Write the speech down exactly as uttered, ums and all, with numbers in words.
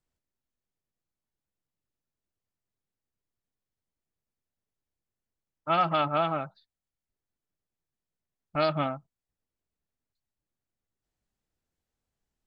हाँ हाँ हाँ हाँ हाँ हाँ